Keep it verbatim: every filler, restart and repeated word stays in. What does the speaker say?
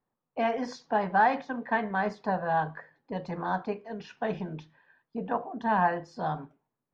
Er ist bei weitem kein Meisterwerk, der Thematik entsprechend, jedoch unterhaltsam.